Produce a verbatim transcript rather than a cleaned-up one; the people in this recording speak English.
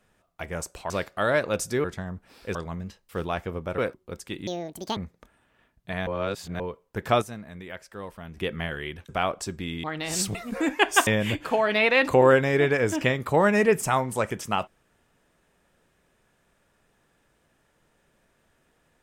I guess part like, all right, let's do it. Term is parliament, for lack of a better word. Let's get you, you to be king. And was you know, the cousin and the ex-girlfriend get married, about to be sw- in, coronated, coronated as king. Coronated sounds like it's not.